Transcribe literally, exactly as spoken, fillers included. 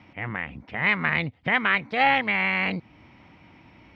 Come on, come on, come on, come on.